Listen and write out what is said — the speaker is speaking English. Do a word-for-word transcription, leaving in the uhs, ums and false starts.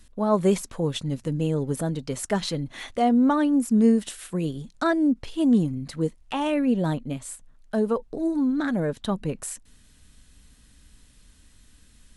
While this portion of the meal was under discussion, their minds moved free, unpinioned with airy lightness, over all manner of topics.